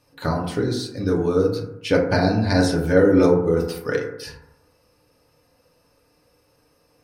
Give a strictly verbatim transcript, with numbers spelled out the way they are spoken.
countries in the world, Japan has a very low birth rate.